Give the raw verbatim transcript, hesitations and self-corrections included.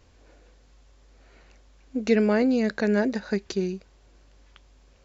германия канада хоккей